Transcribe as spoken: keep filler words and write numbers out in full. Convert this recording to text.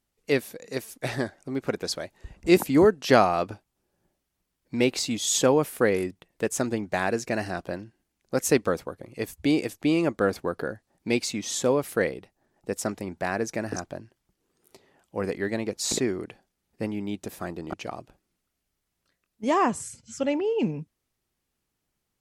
if, if, let me put it this way. If your job makes you so afraid that something bad is going to happen, let's say birth working. If be, if being a birth worker makes you so afraid that something bad is going to happen or that you're going to get sued, then you need to find a new job. Yes, that's what I mean.